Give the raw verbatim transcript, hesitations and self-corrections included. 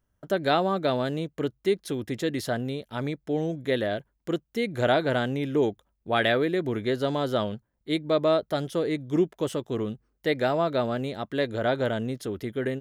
आतां गांवां-गांवांनी प्रत्येक चवथीच्या दिसांनी आमी पळोवूंक गेल्यार, प्रत्येक घरा-घरांनी लोक, वाड्यावयले भुरगे जमा जावन, एक बाबा, तांचो एक ग्रूप कसो करून, ते गांवां-गांवांनी आपल्या घरा-घरांनी चवथीकडेन